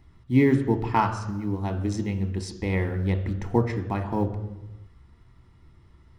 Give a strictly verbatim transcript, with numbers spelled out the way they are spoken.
Years will pass and you will have visiting of despair, yet be tortured by hope.